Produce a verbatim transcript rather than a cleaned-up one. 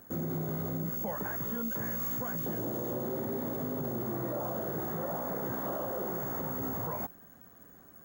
For action and traction. From